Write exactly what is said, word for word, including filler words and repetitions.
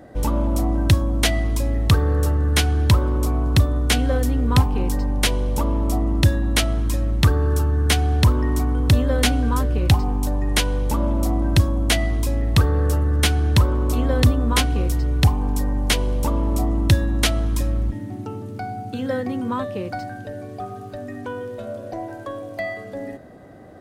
E-learning market. E-learning market. E-learning market. E-learning market.